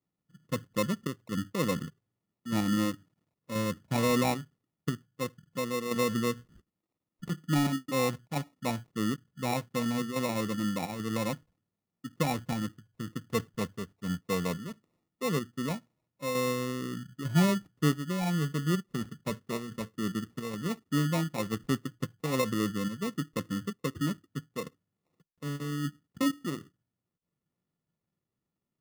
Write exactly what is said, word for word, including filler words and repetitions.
terjadi sıkıntı olabilir. Yani e, paralel şirketler olabilir. Kısmen e, taş başlayıp daha sonra yol ayrımında ayrılarak iki alternatif şirket söz konusu olabilir. Dolayısıyla e, her sözde yalnızca bir kritik katkı olacağı bir şey oluyor. Birden fazla kritik katkı olabileceğine de dikkatinizi çekmek isterim. E, peki